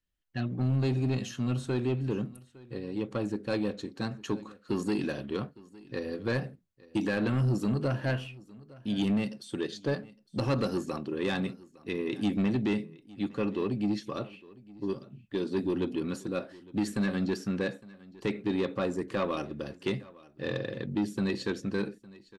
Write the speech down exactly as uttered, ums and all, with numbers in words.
Yani bununla ilgili şunları söyleyebilirim. Ee, yapay zeka gerçekten çok hızlı ilerliyor. Ee, ve ilerleme hızını da her yeni süreçte daha da hızlandırıyor. Yani e, ivmeli bir yukarı doğru gidiş var. Bu gözle görülebiliyor. Mesela bir sene öncesinde tek bir yapay zeka vardı belki. Ee, bir sene içerisinde